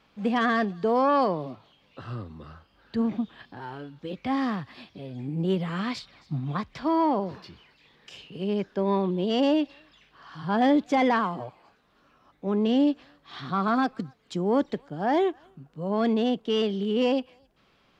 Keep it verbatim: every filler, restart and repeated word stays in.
ध्यान दो। हाँ माँ। तुम बेटा निराश मत हो। खेतों में हल चलाओ, उन्हें हाँक जोत कर बोने के लिए